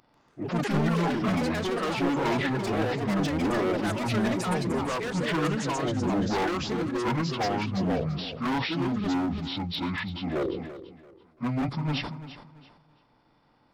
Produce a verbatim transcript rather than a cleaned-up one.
sensations at all. In Lucanus